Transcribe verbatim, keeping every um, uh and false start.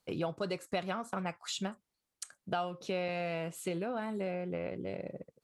ils n'ont pas d'expérience en accouchement. Donc, euh, c'est là hein, le, le, le,